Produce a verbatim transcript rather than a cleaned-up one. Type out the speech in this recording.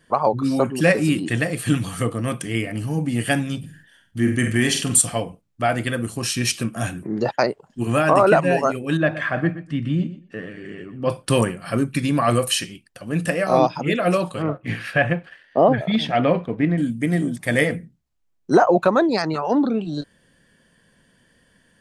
راح وكسر له وتلاقي السي تلاقي في المهرجانات ايه يعني، هو بيغني بي- بي- بيشتم صحابه، بعد كده بيخش يشتم اهله، في. دي حقيقة. وبعد اه لا كده مغ... يقول لك حبيبتي دي آه، بطايه، حبيبتي دي معرفش ايه. طب انت ايه اه عل... ايه حبيبتي العلاقه اه يعني؟ فاهم؟ مفيش اه علاقه بين ال... بين الكلام. لا وكمان يعني عمر